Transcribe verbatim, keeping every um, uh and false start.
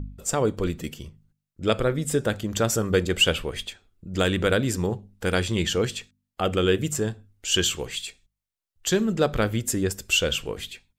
całej polityki. Dla prawicy takim czasem będzie przeszłość, dla liberalizmu teraźniejszość, a dla lewicy przyszłość. Czym dla prawicy jest przeszłość?